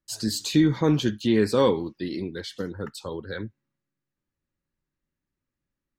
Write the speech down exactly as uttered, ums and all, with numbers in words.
It is two hundred years old, the Englishman had told him.